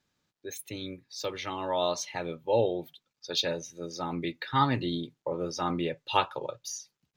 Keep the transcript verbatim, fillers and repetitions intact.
Distinct subgenres have evolved, such as the zombie comedy or the zombie apocalypse.